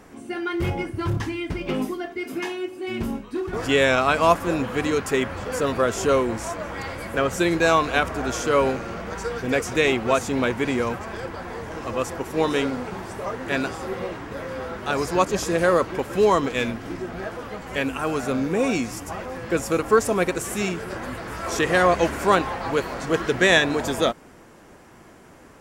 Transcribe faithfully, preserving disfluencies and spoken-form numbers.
Yeah, I often videotape some of our shows. And I was sitting down after the show the next day watching my video of us performing, and I was watching Shahara perform, and and I was amazed because for the first time I get to see Shahara up front with, with the band, which is up.